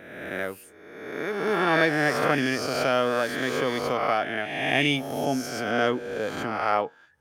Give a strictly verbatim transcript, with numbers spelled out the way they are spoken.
you know, maybe the next twenty minutes or so, let's make sure we talk about, you know, any forms of note that jump out